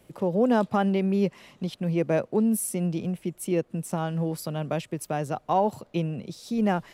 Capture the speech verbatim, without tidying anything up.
Corona-Pandemie. Nicht nur hier bei uns sind die infizierten Zahlen hoch, sondern beispielsweise auch in China.